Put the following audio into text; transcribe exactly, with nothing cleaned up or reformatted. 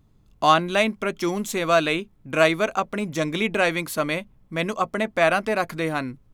Online ਪ੍ਰਚੂਨ ਸੇਵਾ ਲਈ driver ਆਪਣੀ ਜੰਗਲੀ ਡਰਾਈਵਿੰਗ ਸਮੇਂ ਮੈਨੂੰ ਆਪਣੇ ਪੈਰਾਂ 'ਤੇ ਰੱਖਦੇ ਹਨ।